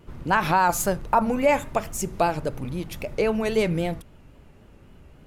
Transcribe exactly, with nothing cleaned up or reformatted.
Na raça, a mulher participar da política é um elemento